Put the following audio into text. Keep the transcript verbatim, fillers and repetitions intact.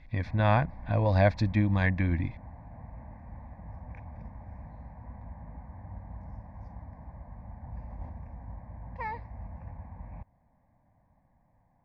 If not, I will have to do my duty.